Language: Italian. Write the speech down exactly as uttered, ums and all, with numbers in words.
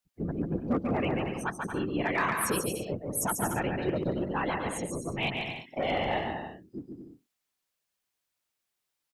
di ragazzi pensate a andare in giro per l'Italia, che secondo me eh,